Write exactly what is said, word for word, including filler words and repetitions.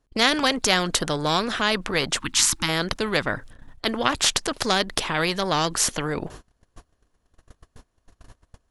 Nan went down to the long high bridge which spanned the river and watched the flood carry the logs through.